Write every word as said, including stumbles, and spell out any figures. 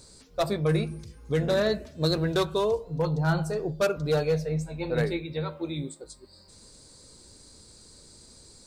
काफी बड़ी विंडो है, मगर विंडो को बहुत ध्यान से ऊपर दिया गया सही से, नीचे की जगह पूरी यूज कर सकते।